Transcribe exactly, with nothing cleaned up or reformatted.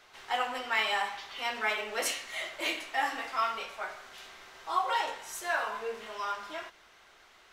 I don't think my uh, handwriting would um, accommodate for it. Alright, so moving along here.